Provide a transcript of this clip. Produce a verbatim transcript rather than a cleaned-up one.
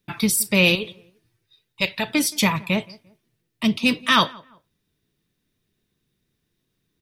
his spade, picked up his jacket, and came out.